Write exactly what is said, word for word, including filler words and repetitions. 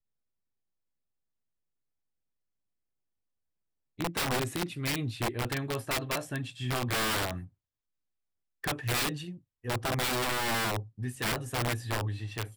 Então, recentemente eu tenho gostado bastante de jogar Cuphead. Eu tô meio viciado, sabe, nesses jogos de chef...